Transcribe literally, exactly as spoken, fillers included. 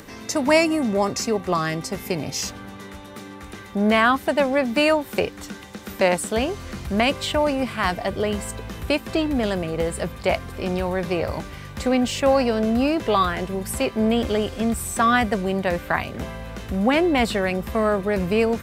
to where you want your blind to finish. Now for the reveal fit. Firstly, make sure you have at least fifty millimetres of depth in your reveal to ensure your new blind will sit neatly inside the window frame. When measuring for a reveal